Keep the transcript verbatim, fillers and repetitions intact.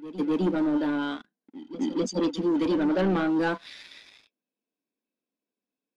che derivano da le serie tivù derivano dal manga,